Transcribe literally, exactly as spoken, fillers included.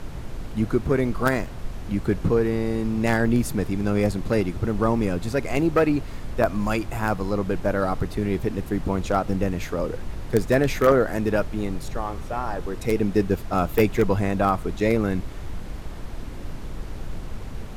You could put in Grant. You could put in Aaron Nesmith, even though he hasn't played. You could put in Romeo. Just like anybody that might have a little bit better opportunity of hitting a three-point shot than Dennis Schroeder. Because Dennis Schroeder ended up being strong side, where Tatum did the uh, fake dribble handoff with Jalen.